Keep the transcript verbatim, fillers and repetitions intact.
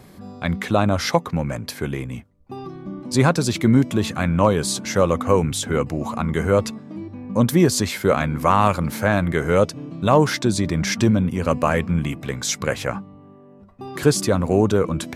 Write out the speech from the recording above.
Ein kleiner Schockmoment für Leni. Sie hatte sich gemütlich ein neues Sherlock-Holmes-Hörbuch angehört und wie es sich für einen wahren Fan gehört, lauschte sie den Stimmen ihrer beiden Lieblingssprecher. Christian Rode und